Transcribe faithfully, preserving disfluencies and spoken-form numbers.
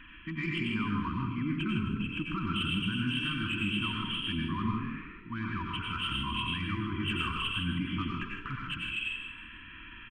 In eighteen oh one, he returned to Princeton and established himself at Spingarn, where Doctor Husserl made over his last and defunct practice.